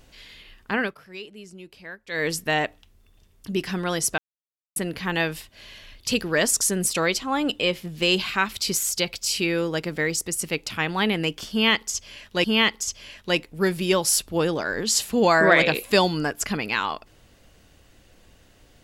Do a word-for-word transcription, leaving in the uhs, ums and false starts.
I don't know, create these new characters that become really special and kind of take risks in storytelling if they have to stick to like a very specific timeline and they can't like can't like reveal spoilers for right. like a film that's coming out.